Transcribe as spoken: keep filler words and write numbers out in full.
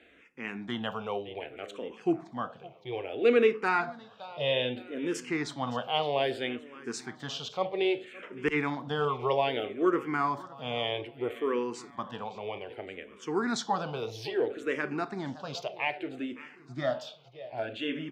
and they never know when. That's called hope marketing. We want to eliminate that. And in this case, when we're analyzing this fictitious company, they don't, they're relying on word of mouth and referrals, but they don't know when they're coming in. So we're going to score them at a zero because they had nothing in place to actively get uh, J V